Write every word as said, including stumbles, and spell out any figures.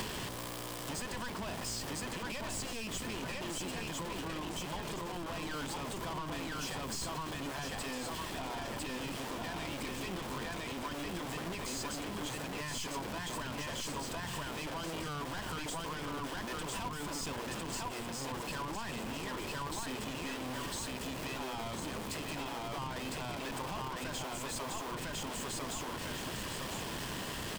It's a different class. It's a different class. C H P. That means you had to go through multiple layers of government, of government. You had to, uh, to go down there. You could fingerprint. They run your the N I C system, which is the National Background National Background. They run your records for your mental health facilities in North Carolina, in the area. See if you've been, see if you've been, uh, you know, taken by uh, mental health professionals for some sort of professionals for some sort of.